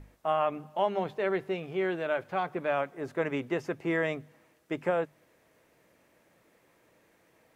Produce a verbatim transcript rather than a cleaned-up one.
um, almost everything here that I've talked about is going to be disappearing because